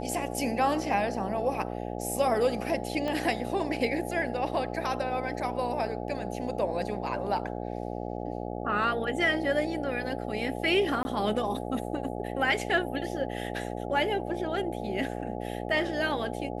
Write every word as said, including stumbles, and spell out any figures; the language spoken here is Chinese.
一下紧张起来了，想着哇，死耳朵你快听啊，以后每个字你都要抓到，要不然抓不到的话就根本听不懂了，就完了。啊，我现在觉得印度人的口音非常好懂，完全不是完全不是问题，但是让我听